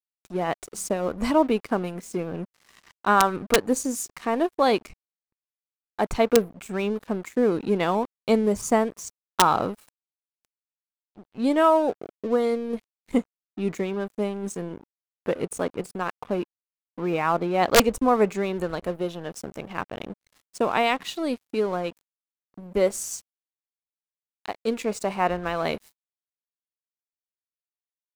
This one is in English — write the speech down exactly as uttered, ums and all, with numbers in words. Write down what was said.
yet, so that'll be coming soon. Um, but this is kind of like a type of dream come true, you know, in the sense of, you know, when you dream of things and but it's like it's not quite reality yet. Like, it's more of a dream than like a vision of something happening. So I actually feel like this interest I had in my life